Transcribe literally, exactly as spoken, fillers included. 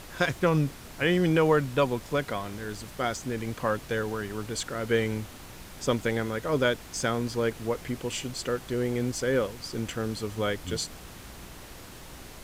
I don't, I didn't even know where to double click on. There's a fascinating part there where you were describing something. I'm like, oh, that sounds like what people should start doing in sales in terms of like just